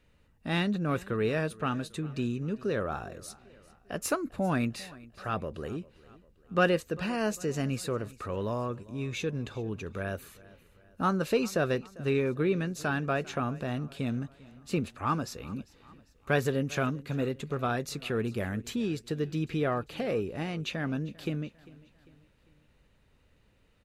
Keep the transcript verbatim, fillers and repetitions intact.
And North Korea has promised to denuclearize. At some point, probably. But if the past is any sort of prologue, you shouldn't hold your breath. On the face of it, the agreement signed by Trump and Kim seems promising. President Trump committed to provide security guarantees to the D P R K and Chairman Kim